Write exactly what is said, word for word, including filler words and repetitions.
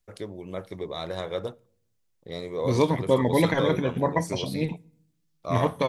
مركب، والمركب بيبقى عليها غدا، يعني بيبقى واخد بالظبط، كنت تكلفة ما بقول لك بسيطة، اعملها في يبقى الاعتبار الموضوع بس فيه عشان بسيط. ايه، اه. نحط